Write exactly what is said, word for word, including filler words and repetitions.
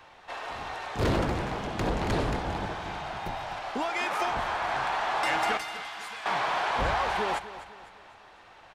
Looking for... It's got... Well,